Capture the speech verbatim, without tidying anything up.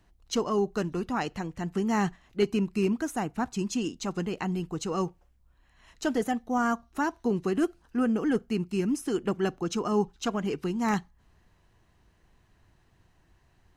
Châu Âu cần đối thoại thẳng thắn với Nga để tìm kiếm các giải pháp chính trị cho vấn đề an ninh của châu Âu. Trong thời gian qua, Pháp cùng với Đức luôn nỗ lực tìm kiếm sự độc lập của châu Âu trong quan hệ với Nga.